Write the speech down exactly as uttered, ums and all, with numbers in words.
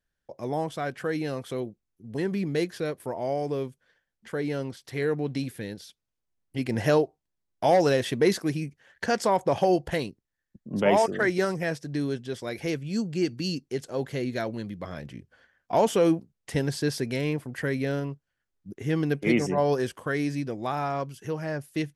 alongside Trae Young. So Wemby makes up for all of Trae Young's terrible defense. He can help all of that shit. Basically, he cuts off the whole paint. So all Trae Young has to do is just like, hey, if you get beat, it's okay. You got Wemby behind you. Also, ten assists a game from Trae Young. Him in the pick Easy. and roll is crazy. The lobs, he'll have fifty,